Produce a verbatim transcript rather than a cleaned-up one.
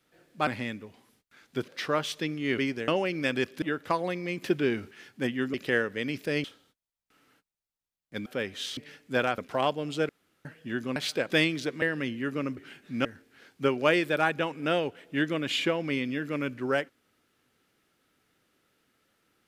by the handle. The trusting you, be there, knowing that if you're calling me to do, that you're going to take care of anything in the face. That I, the problems that are, you're going to step. Things that matter me, you're going to know. The way that I don't know, you're going to show me and you're going to direct.